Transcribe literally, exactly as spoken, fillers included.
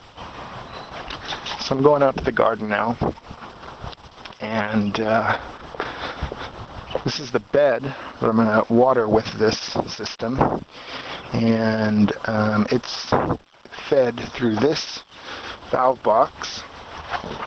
So I'm going out to the garden now, and uh, this is the bed that I'm going to water with this system, and um, it's fed through this valve box,